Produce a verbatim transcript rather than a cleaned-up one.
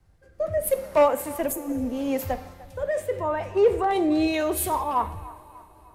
todo esse povo, Cícero Formiguista, todo esse povo, é Ivanilson, ó.